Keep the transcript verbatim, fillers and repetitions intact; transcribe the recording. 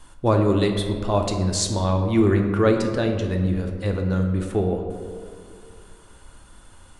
While your lips were parting in a smile, you were in greater danger than you have ever known before.